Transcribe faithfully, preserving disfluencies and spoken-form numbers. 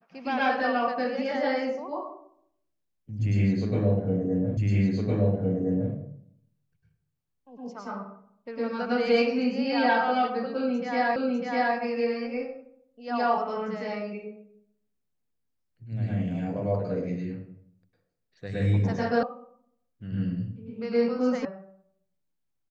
की की बात बात है, है, लॉक लॉक कर कर दिया दिया जाए जाए इसको। इसको। जी जी इसको इसको लॉक लॉक कर कर देना, जी जी इसको इसको लॉक लॉक कर कर देना। अच्छा, अच्छा, फिर फिर मतलब मतलब देख देख लीजिए, लीजिए, या या तो तो आप आप बिल्कुल बिल्कुल नीचे नीचे आके आके गिरेंगे गिरेंगे या या ऊपर ऊपर उठ उठ जाएंगे। जाएंगे। नहीं, नहीं, आप आप लॉक लॉक कर कर दीजिए। दीजिए। सही। सही अच्छा, बोला। करो। हम्म। हम्म। बिल्कुल बिल्कुल सही।